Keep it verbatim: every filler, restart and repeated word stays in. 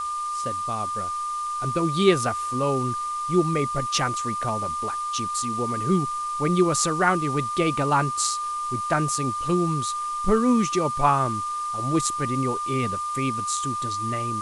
said Barbara, and though years have flown, you may perchance recall the black gypsy woman who, when you were surrounded with gay gallants, with dancing plumes, perused your palm, and whispered in your ear the favoured suitor's name.